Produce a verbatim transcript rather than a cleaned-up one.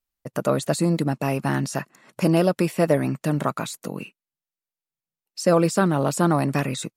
että toista syntymäpäiväänsä Penelope Featherington rakastui. Se oli sanalla sanoen värisyttävä.